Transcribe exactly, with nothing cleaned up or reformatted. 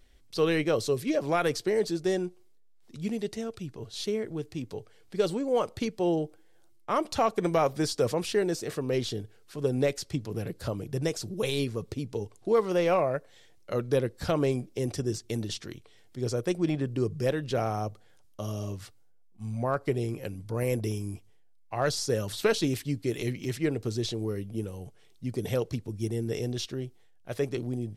So there you go. So if you have a lot of experiences, then you need to tell people, share it with people, because we want people. I'm talking about this stuff. I'm sharing this information for the next people that are coming, the next wave of people, whoever they are, or that are coming into this industry, because I think we need to do a better job of marketing and branding ourselves, especially if you could, if, if you're in a position where, you know, you can help people get in the industry. I think that we need